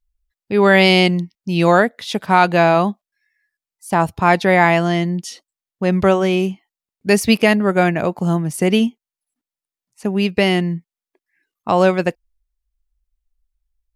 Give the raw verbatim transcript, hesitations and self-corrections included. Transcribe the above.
We were in New York, Chicago, South Padre Island, Wimberley. This weekend, we're going to Oklahoma City. So we've been all over the